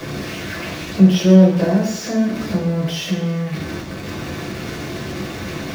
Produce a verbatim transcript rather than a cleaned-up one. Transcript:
Джо Дассен очень